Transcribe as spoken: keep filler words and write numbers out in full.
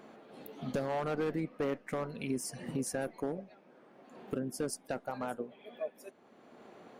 The honorary patron is Hisako, Princess Takamado.